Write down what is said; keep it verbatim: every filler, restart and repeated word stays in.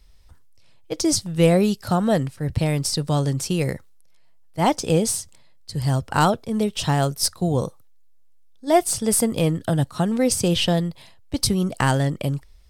It is very common for parents to volunteer. That is, to help out in their child's school. Let's listen in on a conversation between Alan and